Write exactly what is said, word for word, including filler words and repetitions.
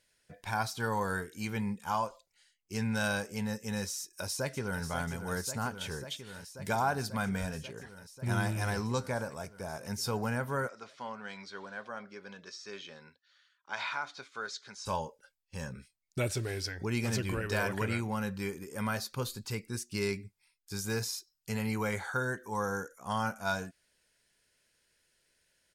pastor or even out in the in a in a, a secular environment where it's not church. God is my manager, and I and I look at it like that. And so whenever the phone rings or whenever I'm given a decision, I have to first consult him. That's amazing. What are you going to do, Dad? What do you want to do? Am I supposed to take this gig? Does this in any way hurt or on uh,